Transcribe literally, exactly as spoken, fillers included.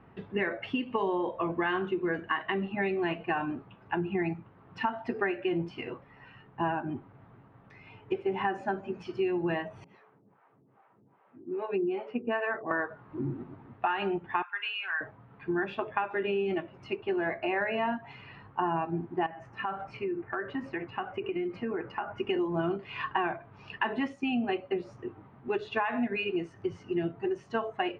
there are people around you where I, I'm hearing like, um, I'm hearing tough to break into. Um, if it has something to do with moving in together or buying property or commercial property in a particular area, um, that's tough to purchase or tough to get into or tough to get a loan. Uh, I'm just seeing like there's, what's driving the reading is, is you know, going to still fight